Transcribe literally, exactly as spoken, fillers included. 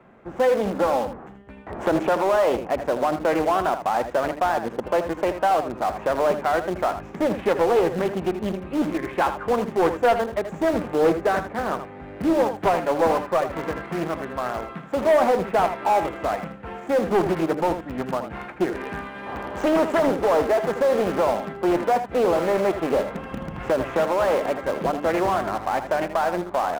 The saving zone. Some Chevrolet, exit one thirty-one up five seventy-five. This is the place to save thousands off Chevrolet cars and trucks. Sims Chevrolet is making it even easier to shop twenty-four seven at sims boys dot com. You won't find a lower price within three hundred miles, so go ahead and shop all the sites. Sims will give you the most for your money, period. See you Sims Boys at the Saving Zone for your best deal in New Michigan. Sims Chevrolet, exit one thirty-one off I seventy-five in Clio.